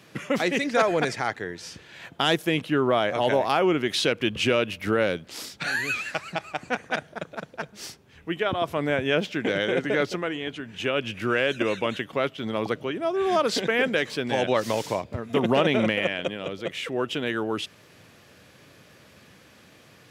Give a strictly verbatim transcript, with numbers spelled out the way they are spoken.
I think that one is Hackers. I think you're right, okay. Although I would have accepted Judge Dredd. We got off on that yesterday. Somebody answered Judge Dredd to a bunch of questions, and I was like, well, you know, there's a lot of spandex in there. Paul Blart Mall Cop. The Running Man, you know, it was like Schwarzenegger wore